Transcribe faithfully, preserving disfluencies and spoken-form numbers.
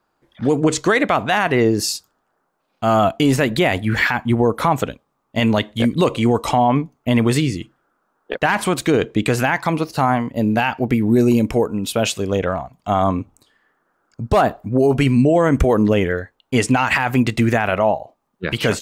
what, what's great about that is, uh, is that, yeah, you ha- you were confident and like you yep. look, you were calm and it was easy. Yep. That's what's good because that comes with time and that will be really important, especially later on. Um, but what will be more important later is not having to do that at all yeah, because